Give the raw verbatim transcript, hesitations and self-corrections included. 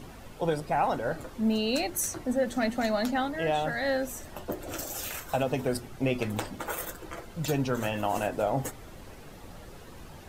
Well, there's a calendar. Neat. Is it a twenty twenty-one calendar? Yeah. It sure is. I don't think there's naked ginger men on it, though.